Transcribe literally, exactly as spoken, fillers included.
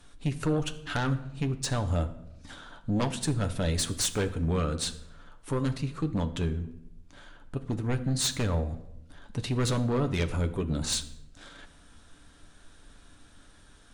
He thought how he would tell her, not to her face with spoken words, for that he could not do, but with written skill, that he was unworthy of her goodness,